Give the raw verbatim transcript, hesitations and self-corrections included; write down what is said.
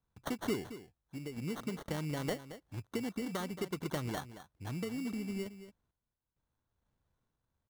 இந்த இன்வெஸ்ட்மெண்ட் ஸ்கேம்னால இத்தனை பேர் பாதிக்கப்பட்டிருக்காங்களா? நம்பவே முடியலையே.